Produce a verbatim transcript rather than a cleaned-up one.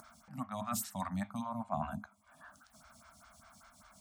drogowe w formie kolorowanek.